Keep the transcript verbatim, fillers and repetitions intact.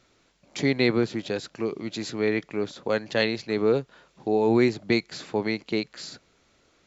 three neighbours which are close which is very close one Chinese neighbour who always bakes for me cakes